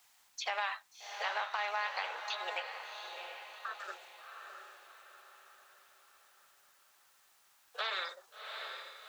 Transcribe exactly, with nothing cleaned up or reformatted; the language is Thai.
ใช่ป่ะแล้วก็ค่อยว่ากันอีกทีหนึ่งอืม